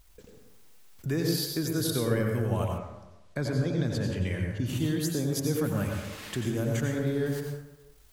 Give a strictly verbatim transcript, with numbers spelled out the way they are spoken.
This is the story of the Wad. As a maintenance engineer, he hears things differently. To the untrained ear,